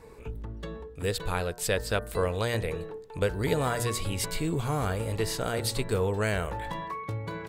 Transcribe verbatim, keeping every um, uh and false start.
This pilot sets up for a landing, but realizes he's too high and decides to go around.